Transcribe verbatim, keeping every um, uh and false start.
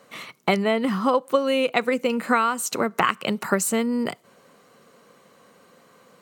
And then hopefully everything crossed, we're back in person